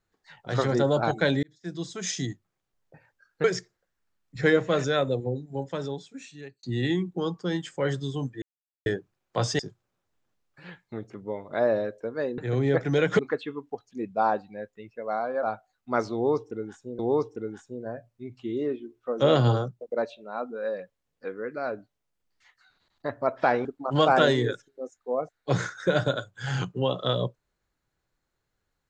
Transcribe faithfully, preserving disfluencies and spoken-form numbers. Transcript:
A gente vai estar no Aproveitar, né? apocalipse do sushi. Pois que eu ia fazer, Ada, vamos, vamos fazer um sushi aqui enquanto a gente foge do zumbi. Paciência. Muito bom. É, também, né? Eu ia a primeira coisa. Nunca tive oportunidade, né? Tem que ir lá e lá. Umas ostras, assim, ostras, assim, né? Um queijo, fazer uma Aham. gratinada, é, é verdade. Uma tainha com uma Uma tainha tainha. assim nas costas. Uma,